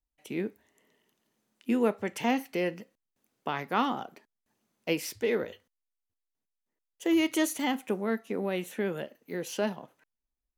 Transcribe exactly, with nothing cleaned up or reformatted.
you, you are protected by God, a spirit. So you just have to work your way through it yourself.